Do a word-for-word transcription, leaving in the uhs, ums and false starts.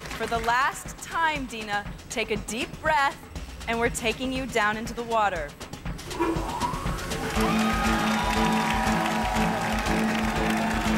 For the last time, Dina, take a deep breath, and we're taking you down into the water.